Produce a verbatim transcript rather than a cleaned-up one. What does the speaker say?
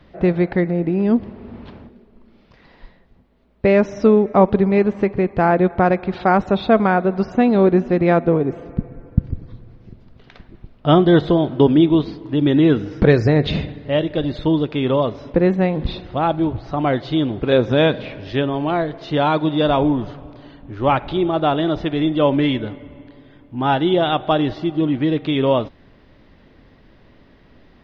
T V Carneirinho. Peço ao primeiro secretário para que faça a chamada dos senhores vereadores. Anderson Domingos de Menezes. Presente. Érica de Souza Queiroz. Presente. Fábio Samartino. Presente. Genomar Tiago de Araújo. Joaquim Madalena Severino de Almeida. Maria Aparecida de Oliveira Queiroz.